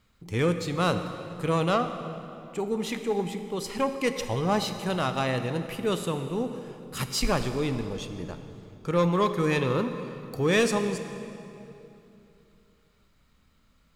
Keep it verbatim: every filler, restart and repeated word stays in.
되었지만 그러나 조금씩 조금씩 또 새롭게 정화시켜 나가야 되는 필요성도 같이 가지고 있는 것입니다. 그러므로 교회는 고해성